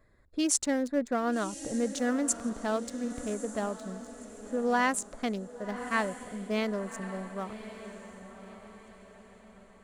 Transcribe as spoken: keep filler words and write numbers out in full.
Peace terms were drawn up, and the Germans compelled to repay the Belgians to the last penny for the havoc and vandalism they had wrought.